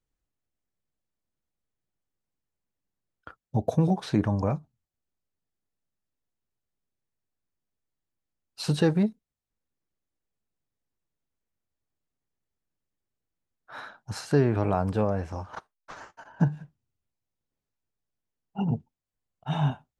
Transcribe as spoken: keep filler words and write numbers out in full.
뭐 콩국수 이런 거야? 수제비? 아, 수제비 별로 안 좋아해서.